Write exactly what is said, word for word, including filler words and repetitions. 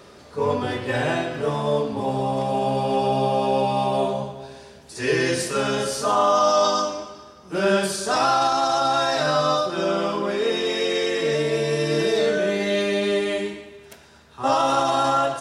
come again no more. 'Tis the song, the sigh of the weary heart.